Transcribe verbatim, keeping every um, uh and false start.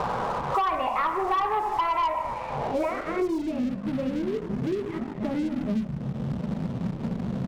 Cole ha jugado para la a nivel juvenil y absoluto.